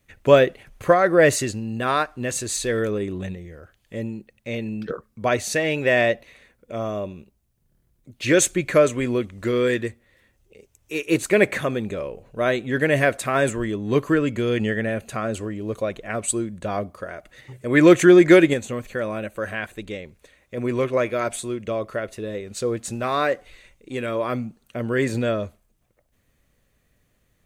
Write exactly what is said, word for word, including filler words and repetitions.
But progress is not necessarily linear. And and sure. by saying that, um, just because we look good, it's going to come and go, right? You're going to have times where you look really good, and you're going to have times where you look like absolute dog crap. And we looked really good against North Carolina for half the game, and we looked like absolute dog crap today. And so it's not, you know, I'm I'm raising a